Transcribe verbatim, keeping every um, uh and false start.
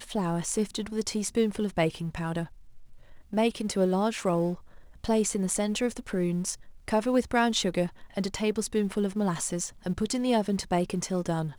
Flour sifted with a teaspoonful of baking powder. Make into a large roll, place in the centre of the prunes, cover with brown sugar and a tablespoonful of molasses and put in the oven to bake until done.